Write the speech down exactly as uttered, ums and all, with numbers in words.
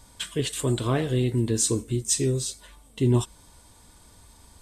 spricht von drei Reden des Sulpicius, die noch